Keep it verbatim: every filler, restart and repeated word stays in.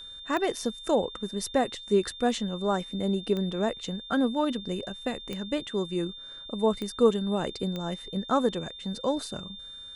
Habits of thought with respect to the expression of life in any given direction unavoidably affect the habitual view of what is good and right in life in other directions also.